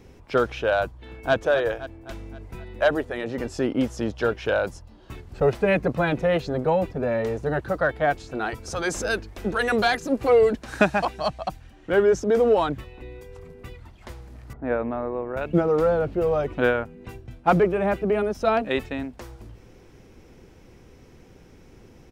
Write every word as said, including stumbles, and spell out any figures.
jerk shad. And I tell you, everything, as you can see, eats these jerk shads. So we're staying at the plantation. The goal today is they're gonna cook our catch tonight. So they said, bring them back some food. Maybe this will be the one. Yeah, another little red. Another red, I feel like. Yeah. How big did it have to be on this side? eighteen.